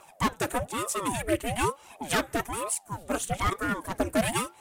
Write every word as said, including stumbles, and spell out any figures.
तब तक हम जेल से नहीं बैठेंगे जब तक वो इस भ्रष्टाचार को खत्म करेंगे